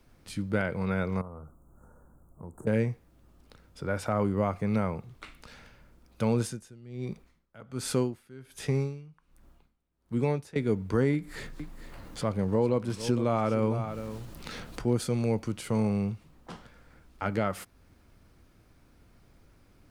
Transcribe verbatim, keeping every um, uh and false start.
you back on that line. Okay? So that's how we rocking out. Don't Listen to Me, episode fifteen. We're going to take a break so I can roll up this gelato, gelato, pour some more Patron. I got